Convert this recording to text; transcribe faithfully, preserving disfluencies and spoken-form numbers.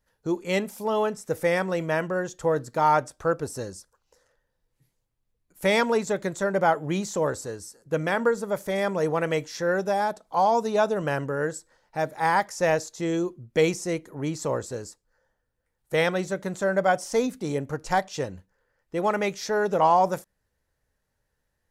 who influence the family members towards God's purposes. Families are concerned about resources. The members of a family want to make sure that all the other members have access to basic resources. Families are concerned about safety and protection. They want to make sure that all the